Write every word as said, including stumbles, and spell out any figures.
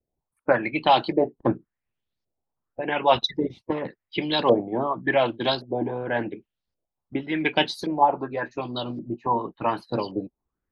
Süper Lig'i takip ettim. Fenerbahçe'de işte kimler oynuyor? Biraz biraz böyle öğrendim. Bildiğim birkaç isim vardı. Gerçi onların birçoğu transfer oldu.